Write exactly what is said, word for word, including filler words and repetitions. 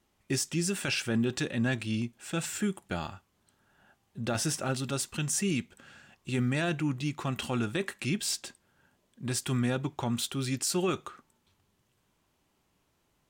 ist diese verschwendete Energie verfügbar. Das ist also das Prinzip. Je mehr du die Kontrolle weggibst, desto mehr bekommst du sie zurück.